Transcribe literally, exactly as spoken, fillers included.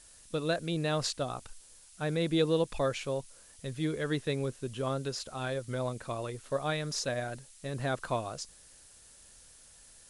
But let me now stop. I may be a little partial, and view everything with the jaundiced eye of melancholy, for I am sad, and have cause.